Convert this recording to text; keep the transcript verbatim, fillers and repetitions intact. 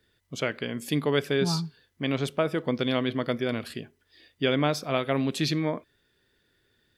O sea, que en cinco veces wow. menos espacio contenía la misma cantidad de energía. Y además alargaron muchísimo